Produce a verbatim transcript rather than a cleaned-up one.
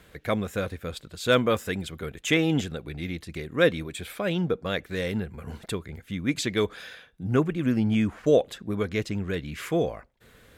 come the thirty-first of December, things were going to change and that we needed to get ready, which is fine, but back then, and we're only talking a few weeks ago, nobody really knew what we were getting ready for.